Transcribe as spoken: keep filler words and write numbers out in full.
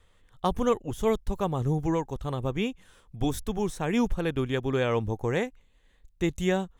আপোনাৰ ওচৰত থকা মানুহবোৰৰ কথা নাভাবি বস্তুবোৰ চাৰিওফালে দলিয়াবলৈ আৰম্ভ কৰে তেতিয়া